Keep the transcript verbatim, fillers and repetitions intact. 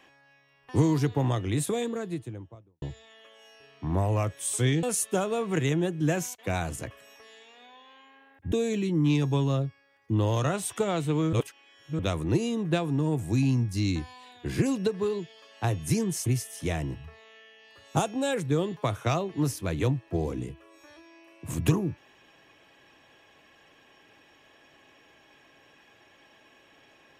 Вы уже помогли своим родителям по дому? Молодцы. Настало время для сказок. Дойли не было, но рассказываю. Давным-давно в Индии жил да был один крестьянин. Однажды он пахал на своем поле. Вдруг